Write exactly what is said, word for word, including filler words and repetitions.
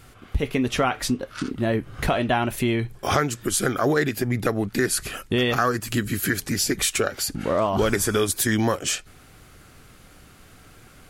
picking the tracks and, you know, cutting down a few? one hundred percent. I wanted it to be double disc. Yeah. I wanted to give you fifty-six tracks. Bro. But they said it was too much.